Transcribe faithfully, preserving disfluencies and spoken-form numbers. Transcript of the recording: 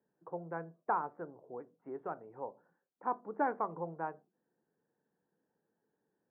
空单大胜回结算了以后，他不再放空单，